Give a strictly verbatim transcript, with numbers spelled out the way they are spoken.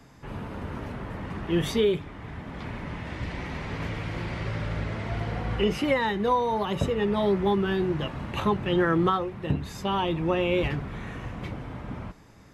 You see, you see an old, I seen an old woman the pumping her mouth and sideways and